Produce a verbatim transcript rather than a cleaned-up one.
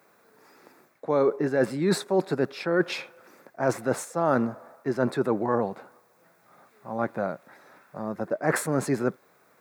quote, is as useful to the church as the sun is unto the world. I like that. Uh, that the excellencies of the